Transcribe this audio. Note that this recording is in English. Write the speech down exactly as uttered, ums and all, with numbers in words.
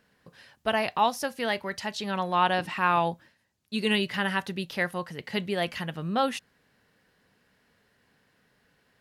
But I also feel like we're touching on a lot of how, you know, you kind of have to be careful because it could be like kind of emotional.